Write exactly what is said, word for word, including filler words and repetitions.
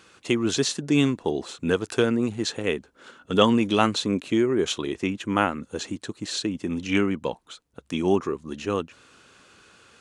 He resisted the impulse, never turning his head, and only glancing curiously at each man as he took his seat in the jury box at the order of the judge.